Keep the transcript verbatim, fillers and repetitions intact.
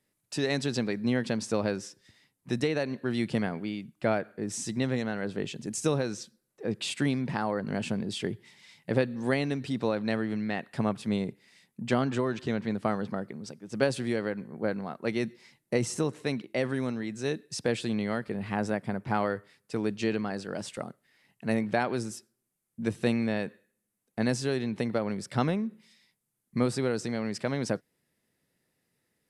to answer it simply, the New York Times still has, the day that review came out, we got a significant amount of reservations. It still has extreme power in the restaurant industry. I've had random people I've never even met come up to me. John George came up to me in the farmer's market and was like, it's the best review I've read in a while. Like it, I still think everyone reads it, especially in New York, and it has that kind of power to legitimize a restaurant. And I think that was the thing that I necessarily didn't think about when he was coming. Mostly what I was thinking about when he was coming was how